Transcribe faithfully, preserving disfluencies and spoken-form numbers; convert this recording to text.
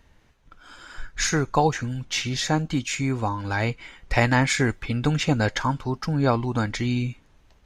是高雄旗山地区往来台南市屏东县的长途重要路段之一。